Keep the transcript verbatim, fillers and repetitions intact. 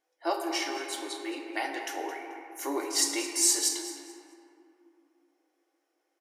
Health insurance was made mandatory through a state system.